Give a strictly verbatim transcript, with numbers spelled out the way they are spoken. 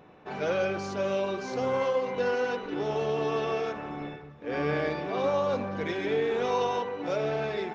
Gesels sal dit hoor en aantree op my